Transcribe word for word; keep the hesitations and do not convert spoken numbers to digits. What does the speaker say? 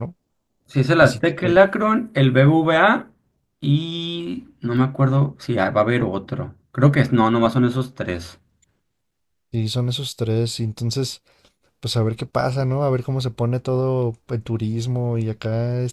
¿no? Sí, es el Así Azteca, el que, Akron, el B B V A y no me acuerdo si va a haber otro. Creo que es, no, nomás son esos tres. sí, son esos tres. Y entonces, pues a ver qué pasa, ¿no? A ver cómo se pone todo el turismo y acá